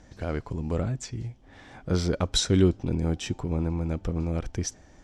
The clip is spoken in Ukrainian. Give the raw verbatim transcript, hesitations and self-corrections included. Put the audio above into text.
Цікаві колаборації з абсолютно неочікуваними, напевно, артистами.